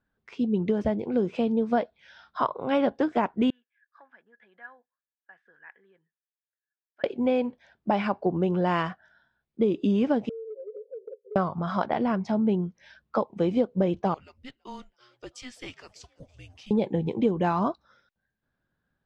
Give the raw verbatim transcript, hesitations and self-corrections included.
Khi mình đưa ra những lời khen như vậy, họ ngay lập tức gạt đi, không phải như thế đâu, và sửa lại liền. Vậy nên, bài học của mình là để ý và ghi nhớ nhỏ mà họ đã làm cho mình, cộng với việc bày tỏ lòng biết ơn và chia sẻ cảm xúc của mình khi nhận được những điều đó.